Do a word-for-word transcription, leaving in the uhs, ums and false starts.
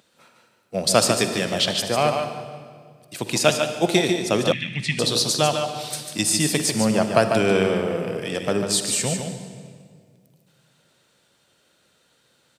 Bon, ça c'était bien, machin, et cetera. Il faut qu'il sache, ok, ça veut dire qu'on continue dans ce sens-là. Et si effectivement il n'y a pas de, il n'y a pas de discussion,